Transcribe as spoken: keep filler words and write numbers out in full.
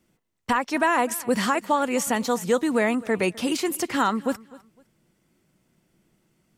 Pack your bags with high-quality essentials you'll be wearing for vacations to come with